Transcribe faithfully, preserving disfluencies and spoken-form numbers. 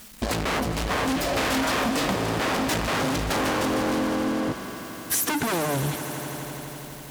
Вступлений.